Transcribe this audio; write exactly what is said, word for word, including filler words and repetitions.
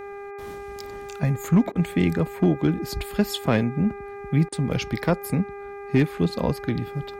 Ein flugunfähiger Vogel ist Fressfeinden, wie zum Beispiel Katzen, hilflos ausgeliefert.